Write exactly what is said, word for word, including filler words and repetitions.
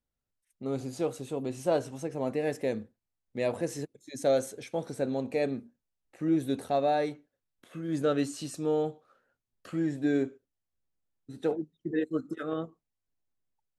Non, mais c'est sûr, c'est sûr. Mais c'est ça, c'est pour ça que ça m'intéresse quand même. Mais après, c'est, c'est- ça, va- je pense que ça demande quand même plus de travail, plus d'investissement, plus de... C'est-à-dire, obligé d'aller sur le terrain.